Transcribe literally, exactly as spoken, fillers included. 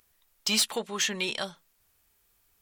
disproportioneret